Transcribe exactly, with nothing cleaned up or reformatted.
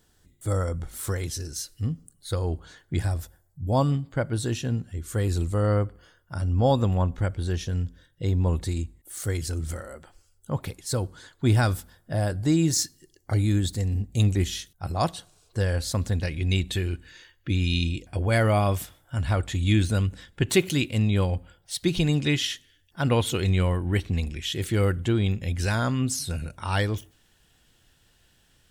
verb phrases. Hmm? So we have one preposition, a phrasal verb, and more than one preposition, a multi-phrasal verb. Okay, so we have uh, these are used in English a lot. They're something that you need to be aware of and how to use them, particularly in your speaking English and also in your written English. If you're doing exams, uh, I E L T S,